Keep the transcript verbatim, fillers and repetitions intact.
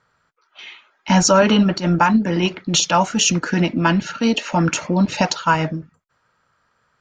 Er soll den mit dem Bann belegten staufischen König Manfred vom Thron vertreiben.